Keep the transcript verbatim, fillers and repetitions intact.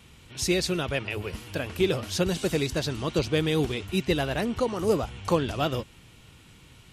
Si es una B M W, tranquilo, son especialistas en motos B M W y te la darán como nueva, con lavado.